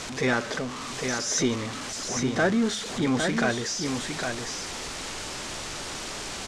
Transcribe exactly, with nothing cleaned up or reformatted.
teatro, teatro, cine, unitarios y musicales y musicales.